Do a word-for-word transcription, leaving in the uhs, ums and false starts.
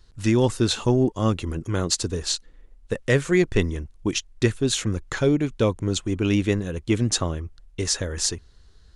The author's whole argument amounts to this, that every opinion which differs from the code of dogmas we believe in at a given time is heresy.